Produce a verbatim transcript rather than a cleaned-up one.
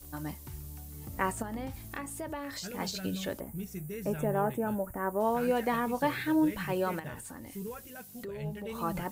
نامه. رسانه از سه بخش تشکیل شده: اطلاعات یا محتوا یا در واقع همون پیام رسانه. دو، مخاطب